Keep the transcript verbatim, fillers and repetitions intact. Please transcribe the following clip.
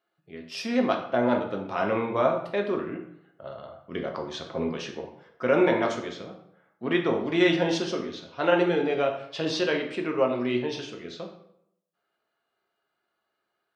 취에 마땅한 어떤 반응과 태도를 우리가 거기서 보는 것이고 그런 맥락 속에서 우리도 우리의 현실 속에서 하나님의 은혜가 절실하게 필요로 하는 우리의 현실 속에서